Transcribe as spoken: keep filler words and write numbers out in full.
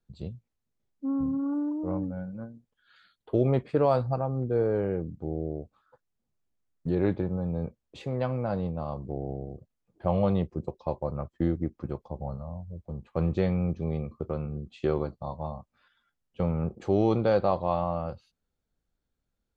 그지? 음, 그러면은 도움이 필요한 사람들 뭐 예를 들면은 식량난이나 뭐 병원이 부족하거나 교육이 부족하거나 혹은 전쟁 중인 그런 지역에다가 좀 좋은 데다가